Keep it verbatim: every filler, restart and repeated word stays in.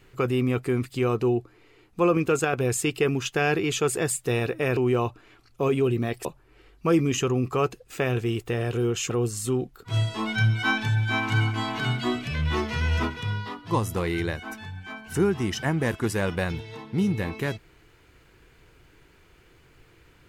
Akadémia könyvkiadó, valamint az Ábel Székely-Mustár és az Eszter Erója, a Jolimek. Mai műsorunkat felvételről sorozzuk. Gazdaélet. Föld és ember közelben minden kedd.